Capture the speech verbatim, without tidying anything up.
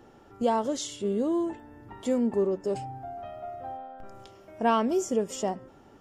Yağış yuyur, gün qurudur. Ramiz Rövşən.